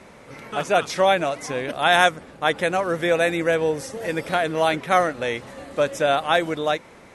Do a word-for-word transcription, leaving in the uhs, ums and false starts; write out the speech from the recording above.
I said I'd try not to. I have. I cannot reveal any rebels in the in the line currently, but uh, I would like